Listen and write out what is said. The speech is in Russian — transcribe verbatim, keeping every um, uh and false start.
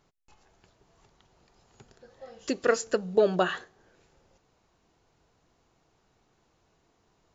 ты просто бомба